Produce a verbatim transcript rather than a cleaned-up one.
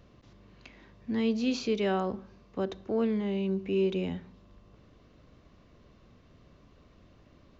найди сериал подпольная империя